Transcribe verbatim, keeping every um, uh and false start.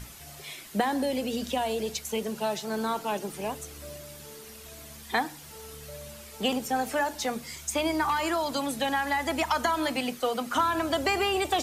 Ben böyle bir hikayeyle çıksaydım karşına ne yapardın Fırat? Ha? Gelip sana Fırat'cığım seninle ayrı olduğumuz dönemlerde bir adamla birlikte oldum. Karnımda bebeğini taşıdım.